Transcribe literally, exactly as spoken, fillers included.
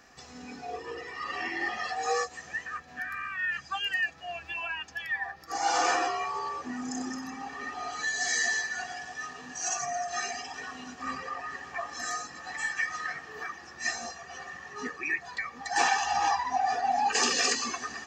No, you don't.